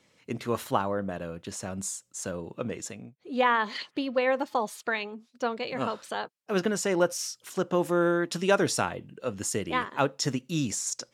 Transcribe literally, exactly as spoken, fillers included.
into a flower meadow just sounds so amazing. Yeah, beware the false spring. Don't get your Ugh. hopes up. I was going to say, let's flip over to the other side of the city, yeah. out to the east.